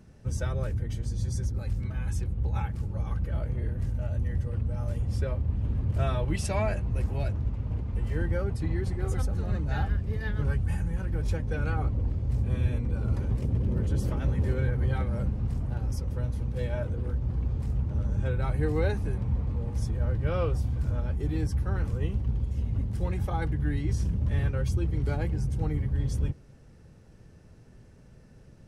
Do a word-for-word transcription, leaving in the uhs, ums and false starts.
the satellite pictures, it's just this like massive black rock out here uh, near Jordan Valley. So uh, we saw it like what, a year ago, two years ago, something or something like that. that. Yeah. We're like, man, we gotta go check that out, and uh, we're just finally doing it. We have a, uh, some friends from Payette that we're uh, headed out here with, and we'll see how it goes. Uh, it is currently twenty-five degrees, and our sleeping bag is a twenty degree sleep.